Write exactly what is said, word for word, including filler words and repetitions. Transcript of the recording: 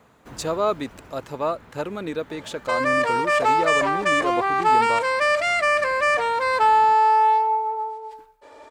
ಝವಾಬಿತ್ ಅಥವಾ ಧರ್ಮನಿರಪೇಕ್ಷ ಕಾನೂನುಗಳು ಶರಿಯಾವನ್ನೂ ಮೀರಬಹುದು ಎಂಬ